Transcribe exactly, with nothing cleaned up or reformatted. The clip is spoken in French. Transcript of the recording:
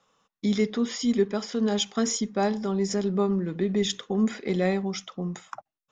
Il est aussi le personnage principal dans les albums Le Bébé Schtroumpf et l'Aéroschtroumpf.